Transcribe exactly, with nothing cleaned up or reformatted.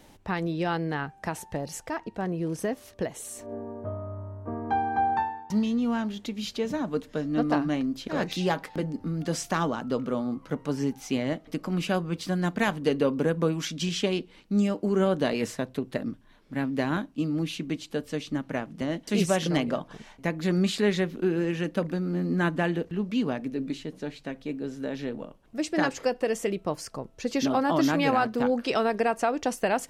pani Joanna Kasperska i pan Józef Ples. Zmieniłam rzeczywiście zawód w pewnym no tak, momencie. Tak, i jakby dostała dobrą propozycję, tylko musiało być to naprawdę dobre, bo już dzisiaj nie uroda jest atutem, prawda? I musi być to coś naprawdę, coś ważnego. Także myślę, że, że to bym nadal lubiła, gdyby się coś takiego zdarzyło. Weźmy tak. na przykład Teresę Lipowską. Przecież no, ona, ona też miała gra, długi, tak. ona gra cały czas teraz,